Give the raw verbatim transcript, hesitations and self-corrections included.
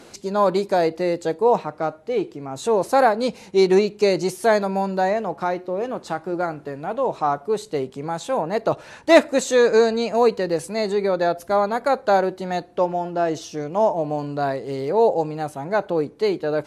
式の理解定着を図っていきましょう。さらに類型、実際の問題への回答への着眼点などを把握していきましょうねと。で、復習においてですね、授業で扱わなかったアルティメット問題集の問題を皆さんが解いていただく。